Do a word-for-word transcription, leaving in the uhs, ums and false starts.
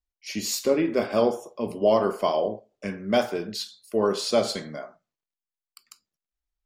She studied the health of waterfowl and methods for assessing them.